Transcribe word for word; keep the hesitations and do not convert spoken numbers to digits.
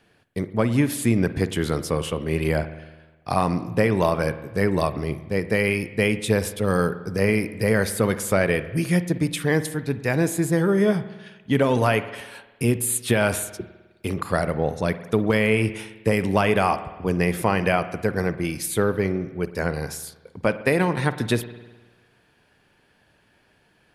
And, well, you've seen the pictures on social media. Um, they love it. They love me. They they they just are. They they are so excited. We get to be transferred to Dennis's area. You know, like it's just incredible. Like the way they light up when they find out that they're going to be serving with Dennis. But they don't have to just